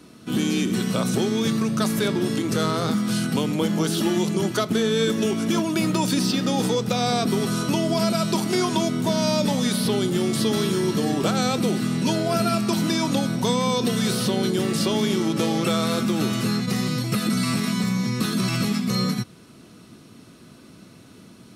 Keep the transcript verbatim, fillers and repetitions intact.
Lita foi pro castelo brincar, mamãe pôs flor no cabelo e um lindo vestido rodado. Luara dormiu no colo e sonhou um sonho dourado. Luara dormiu no colo e sonhou um sonho dourado.